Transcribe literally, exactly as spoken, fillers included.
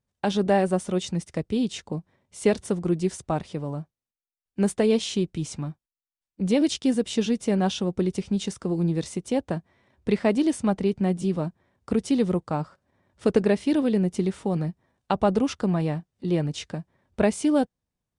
Ожидая за срочность копеечку, сердце в груди вспархивало. Настоящие письма. Девочки из общежития нашего политехнического университета приходили смотреть на диво, крутили в руках, фотографировали на телефоны, а подружка моя, Леночка, просила